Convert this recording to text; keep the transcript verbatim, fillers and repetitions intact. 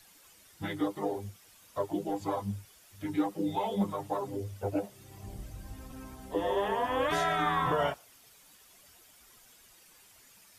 Megatron, aku bosan, jadi aku mau menamparmu. Apa? Oh.